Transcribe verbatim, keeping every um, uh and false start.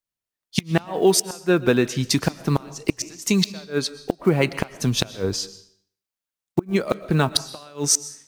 You now also have the ability to customize existing shadows or create custom shadows. When you open up styles,